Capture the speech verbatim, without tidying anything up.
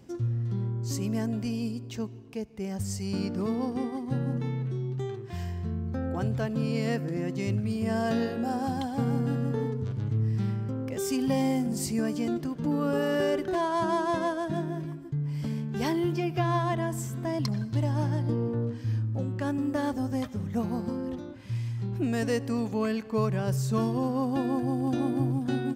Si me han dicho que te has ido, cuánta nieve hay en mi alma, qué silencio hay en tu puerta. Y al llegar hasta el umbral, un candado de dolor me detuvo el corazón.